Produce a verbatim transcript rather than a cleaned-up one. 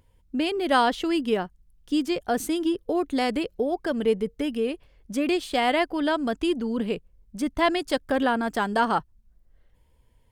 में निराश होई गेआ की जे असें गी होटलै दे ओह् कमरे दित्ते गे जेह्ड़े शैह्‌रै कोला मती दूर हे जित्थै में चक्कर लाना चांह्दा हा।